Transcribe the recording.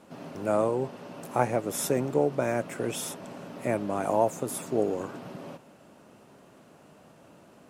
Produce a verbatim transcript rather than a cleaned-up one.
No, I have a single mattress and my office floor.